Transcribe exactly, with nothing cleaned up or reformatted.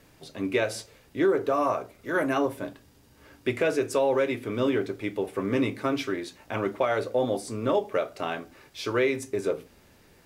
and guess, you're a dog, you're an elephant. Because it's already familiar to people from many countries and requires almost no prep time, charades is a